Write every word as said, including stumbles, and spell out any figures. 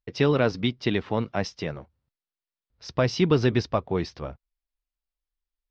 Хотел разбить телефон о стену. Спасибо за беспокойство.